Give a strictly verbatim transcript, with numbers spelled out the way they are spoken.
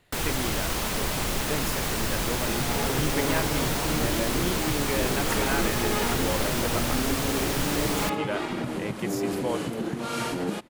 settemila, ben settemila giovani impegnati nel meeting nazionale delle scuole per la pandemia che si svolge